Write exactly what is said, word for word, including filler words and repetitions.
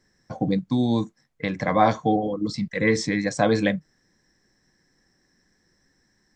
la juventud, el trabajo, los intereses, ya sabes, la